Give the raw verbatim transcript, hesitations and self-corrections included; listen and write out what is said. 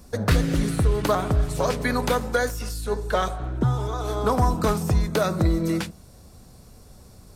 No one consider me.